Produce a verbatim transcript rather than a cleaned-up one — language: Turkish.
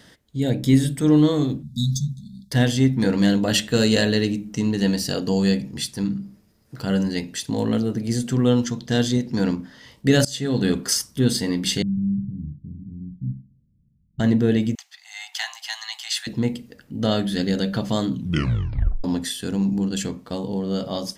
Ya gezi turunu ben çok tercih etmiyorum. Yani başka yerlere gittiğimde de mesela Doğu'ya gitmiştim. Karadeniz'e gitmiştim. Oralarda da gezi turlarını çok tercih etmiyorum. Biraz şey oluyor, kısıtlıyor seni bir şey. Hani böyle gidip e, kendi kendine keşfetmek daha güzel ya da kafan almak istiyorum. Burada çok kal, orada az.